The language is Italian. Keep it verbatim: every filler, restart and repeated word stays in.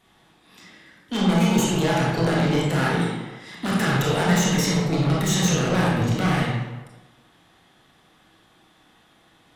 Non avevo studiato ancora nei dettagli, ma tanto adesso che siamo qui non ha più senso lavorare, non ti pare?